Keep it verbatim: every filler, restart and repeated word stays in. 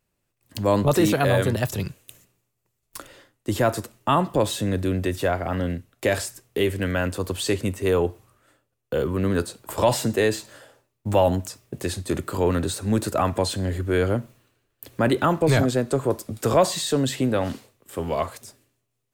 Want Wat die, is er aan de hand in de Efteling? Die gaat wat aanpassingen doen dit jaar aan een kerstevenement, wat op zich niet heel, uh, hoe noem je dat, verrassend is. Want het is natuurlijk corona, dus er moeten wat aanpassingen gebeuren. Maar die aanpassingen ja. zijn toch wat drastischer misschien dan verwacht.